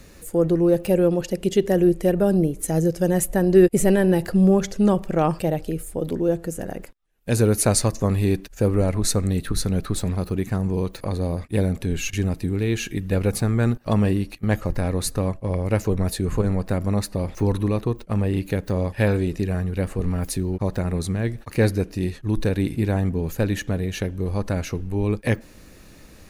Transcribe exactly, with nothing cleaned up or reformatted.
Fordulója kerül most egy kicsit előtérbe a négyszázötven esztendő, hiszen ennek most napra kerek évfordulója közeleg. ezerötszázhatvanhét. február huszonnégy, huszonöt, huszonhatodikán volt az a jelentős zsinati ülés itt Debrecenben, amelyik meghatározta a reformáció folyamatában azt a fordulatot, amelyiket a helvét irányú reformáció határoz meg. A kezdeti luteri irányból, felismerésekből, hatásokból